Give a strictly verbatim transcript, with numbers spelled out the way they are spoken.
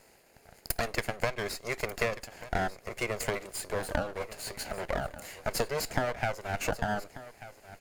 and different vendors, you can get um, impedance ratings that goes all the way up to six hundred ohm. And so this card has an actual ohm